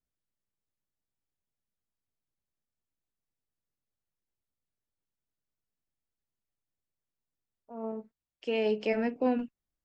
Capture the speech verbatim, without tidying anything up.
Ok, ¿qué me compro?